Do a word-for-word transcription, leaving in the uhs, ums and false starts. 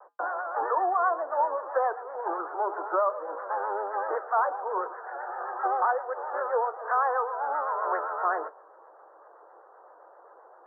No one is on the statues wants to drop me. If I could, I would fill your entire room with my